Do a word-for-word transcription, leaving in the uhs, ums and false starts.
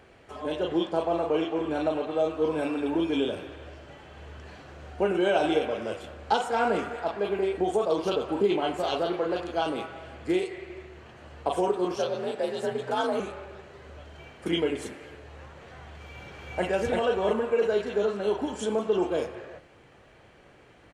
यांच्या भूलथापांना बळी पडून यांना मतदान करून यांना निवडून दिलेलं आहे. पण वेळ आली आहे बदलाची. आज का नाही आपल्याकडे मोफत औषधं कुठेही माणसं आजारी पडला की का नाही, जे अफोर्ड करू शकत नाही त्याच्यासाठी का नाही फ्री मेडिसिन. आणि त्यासाठी मला गव्हर्नमेंटकडे जायची गरज नाही. खूप श्रीमंत लोक आहेत